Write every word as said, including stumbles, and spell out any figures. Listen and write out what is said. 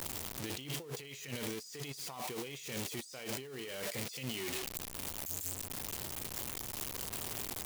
The deportation of the city's population to Siberia continued.